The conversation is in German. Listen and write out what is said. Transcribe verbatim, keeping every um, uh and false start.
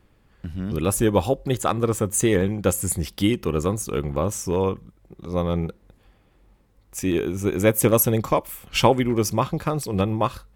Mhm. Also lass dir überhaupt nichts anderes erzählen, dass das nicht geht oder sonst irgendwas, so, sondern zieh, setz dir was in den Kopf, schau, wie du das machen kannst und dann mach